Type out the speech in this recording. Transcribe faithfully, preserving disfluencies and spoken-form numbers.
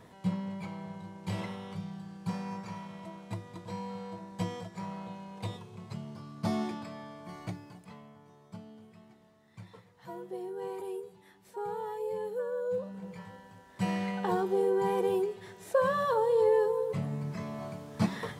I'll be waiting for you. I'll be waiting for you.